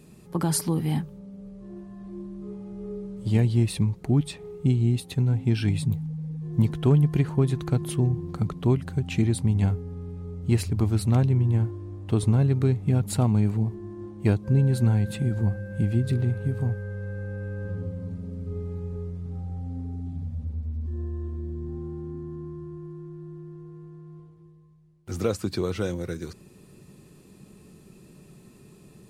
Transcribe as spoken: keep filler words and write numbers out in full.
Богословие. «Я есмь путь и истина и жизнь. Никто не приходит к Отцу, как только через Меня. Если бы вы знали Меня, то знали бы и Отца Моего, и отныне знаете Его, и видели Его». Здравствуйте, уважаемые радиослушатели.